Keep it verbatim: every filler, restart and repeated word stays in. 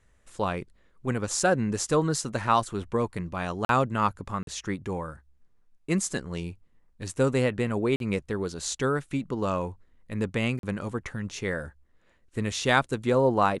flight, when of a sudden the stillness of the house was broken by a loud knock upon the street door. Instantly, as though they had been awaiting it, there was a stir of feet below and the bang of an overturned chair. Then a shaft of yellow light